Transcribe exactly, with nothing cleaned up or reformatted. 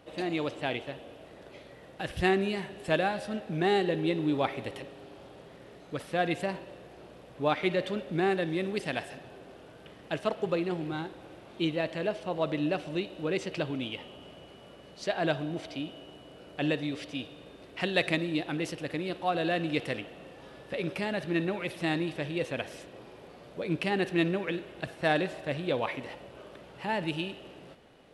الثانية والثالثة. الثانية ثلاث ما لم ينوي واحدة، والثالثة واحدة ما لم ينوي ثلاثا. الفرق بينهما إذا تلفظ باللفظ وليست له نية، سأله المفتي الذي يفتيه هل لك نية أم ليست لك نية؟ قال لا نية لي، فإن كانت من النوع الثاني فهي ثلاث، وإن كانت من النوع الثالث فهي واحدة. هذه